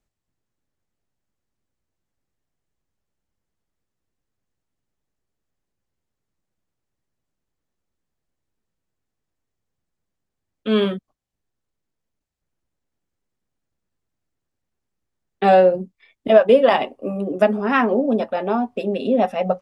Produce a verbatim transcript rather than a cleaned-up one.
Ừ. Ừ. Nên bà biết là ừ, văn hóa ăn uống của Nhật là nó tỉ mỉ, là phải bật